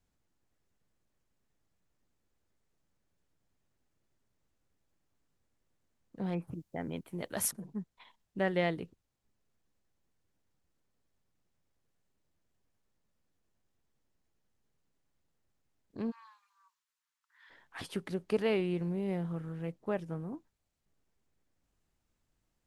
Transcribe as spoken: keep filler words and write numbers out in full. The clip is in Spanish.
Ay, sí, también tienes razón. Dale, dale. Mm, Ay, yo creo que revivir mi mejor recuerdo, ¿no?